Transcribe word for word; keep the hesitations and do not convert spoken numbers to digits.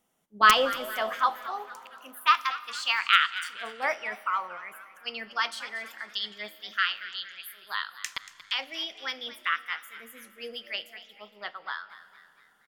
Why is this so helpful? You can set up the Share app to alert your followers when your blood sugars are dangerously high or dangerously low. Everyone needs backup, so this is really great for people who live alone.